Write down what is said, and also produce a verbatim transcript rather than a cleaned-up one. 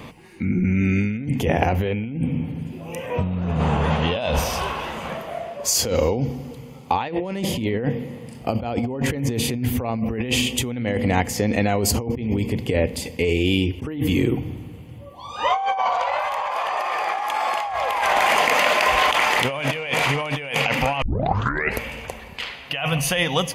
Mm, Gavin? Mm, yes. So, I want to hear about your transition from British to an American accent, and I was hoping we could get a preview. You won't do it. You won't do it. I promise. Gavin, say, let's